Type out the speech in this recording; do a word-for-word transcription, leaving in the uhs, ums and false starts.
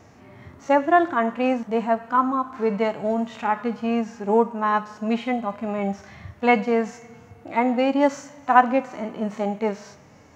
Several countries, they have come up with their own strategies, roadmaps, mission documents, pledges and various targets and incentives